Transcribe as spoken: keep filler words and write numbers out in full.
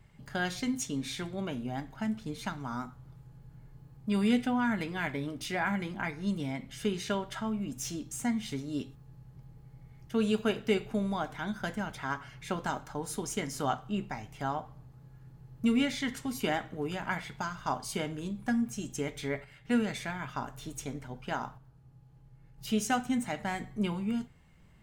可申请十五美元宽频上网。纽约州二零二零至二零二一年税收超预期三十亿。州议会对库莫弹劾调查收到投诉线索逾百条。纽约市初选五月二十八号选民登记截止，六月十二号提前投票。取消天才班，纽约